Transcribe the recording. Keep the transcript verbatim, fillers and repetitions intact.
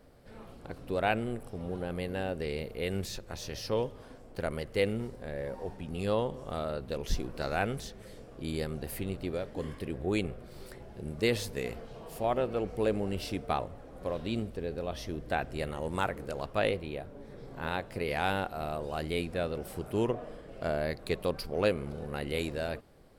Actuaran com una mena d'ens assessor trametent eh, opinió eh, dels ciutadans i, en definitiva, contribuint des de fora del ple municipal, però dintre de la ciutat i en el marc de la paeria, a crear eh, la Lleida del futur eh, que tots volem, una Lleida